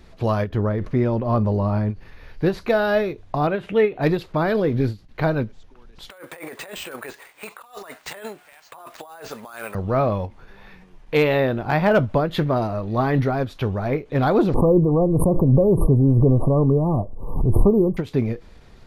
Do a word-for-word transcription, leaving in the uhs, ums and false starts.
fly to right field on the line. This guy, honestly, I just finally just kind of started paying attention to him because he caught like ten pop flies of mine in a row. And I had a bunch of uh, line drives to right, and I was afraid to run the second base because he was going to throw me out. It's pretty interesting. It